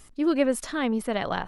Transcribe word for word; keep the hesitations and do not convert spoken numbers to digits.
You will give us time, he said at last.